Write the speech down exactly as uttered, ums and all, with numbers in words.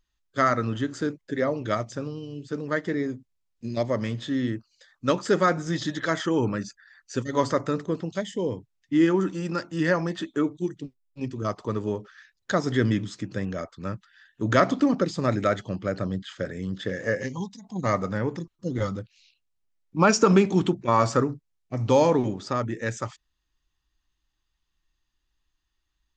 Cara, no dia que você criar um gato, você não, você não vai querer novamente. Não que você vá desistir de cachorro, mas você vai gostar tanto quanto um cachorro. E eu e, na- e realmente eu curto muito gato quando eu vou em casa de amigos que tem gato, né? O gato tem uma personalidade completamente diferente, é, é é outra parada, né? Outra pegada. Mas também curto pássaro, adoro, sabe, essa